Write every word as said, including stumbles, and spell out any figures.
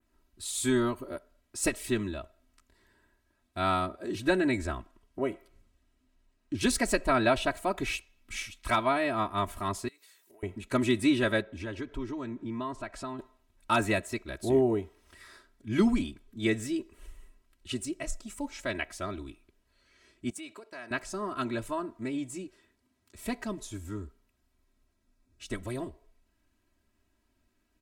sur euh, cette film-là. Euh, je donne un exemple. Oui. Jusqu'à ce temps-là, chaque fois que je, je travaille en, en français, oui. Comme j'ai dit, j'avais, j'ajoute toujours un immense accent asiatique là-dessus. Oh, oui. Louis, il a dit, j'ai dit, est-ce qu'il faut que je fasse un accent, Louis? Il dit, écoute, t'as un accent anglophone, mais il dit, fais comme tu veux. J'étais, voyons.